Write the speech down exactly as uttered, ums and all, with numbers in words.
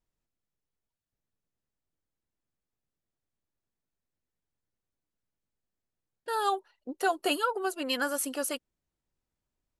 Não, então tem algumas meninas assim que eu sei